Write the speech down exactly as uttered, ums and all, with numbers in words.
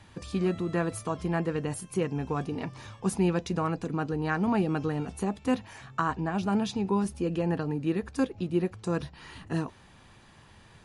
Od hiljadu devetsto devedeset sedme. godine. Osnivač i donator Madlenijanuma je Madlena Cepter, a naš današnji gost je generalni direktor i direktor